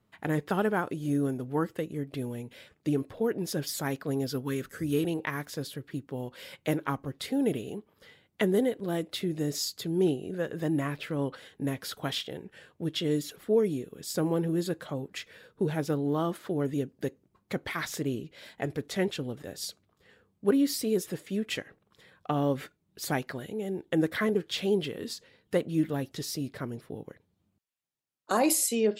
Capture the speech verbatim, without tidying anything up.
And I thought about you and the work that you're doing, the importance of cycling as a way of creating access for people and opportunity. And then it led to this, to me, the, the natural next question, which is for you, as someone who is a coach, who has a love for the, the capacity and potential of this. What do you see as the future of cycling and, and the kind of changes that you'd like to see coming forward? I see a